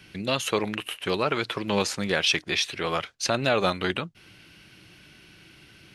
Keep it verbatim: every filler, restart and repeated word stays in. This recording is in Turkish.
Bundan sorumlu tutuyorlar ve turnuvasını gerçekleştiriyorlar. Sen nereden duydun?